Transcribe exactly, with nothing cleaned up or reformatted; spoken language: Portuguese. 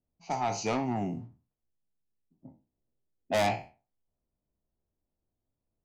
essa razão não... É...